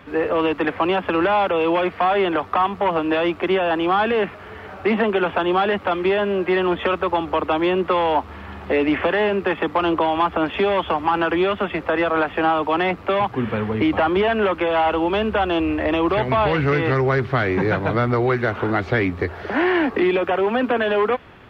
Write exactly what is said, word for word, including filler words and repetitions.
de, o de telefonía celular o de wifi en los campos donde hay cría de animales. Dicen que los animales también tienen un cierto comportamiento eh, diferente, se ponen como más ansiosos, más nerviosos y estaría relacionado con esto. Y también lo que argumentan en, en Europa... Un pollo es que... hecho al wifi, digamos, dando vueltas con aceite. Y lo que argumentan en Europa